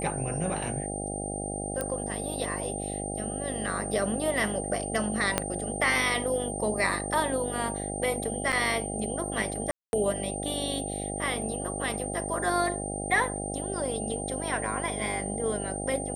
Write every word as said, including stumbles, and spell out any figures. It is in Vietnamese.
cạnh mình đó bạn. Tôi cũng thấy như vậy, giống như nó giống như là một bạn đồng hành của chúng ta, luôn cố gắng à, luôn uh, bên chúng ta những lúc mà chúng ta buồn này kia, hay là những lúc mà chúng ta cô đơn đó. Những người những chú mèo đó lại là người mà bên chúng